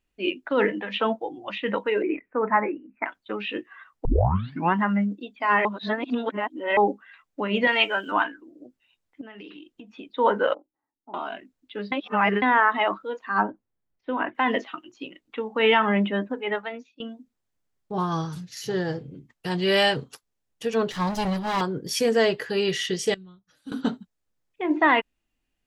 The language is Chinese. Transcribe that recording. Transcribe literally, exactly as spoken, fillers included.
己个人的生活模式都会有一点受他的影响，就是喜欢他们一家人和那一家人围着那个暖炉在那里一起坐着，呃，就是聊天啊，还有喝茶吃晚饭的场景，就会让人觉得特别的温馨。哇，是感觉这种场景的话，现在可以实现吗？现在